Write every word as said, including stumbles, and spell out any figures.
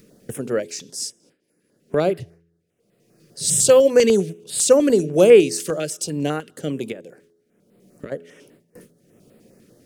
different directions, right? So many, so many ways for us to not come together, right?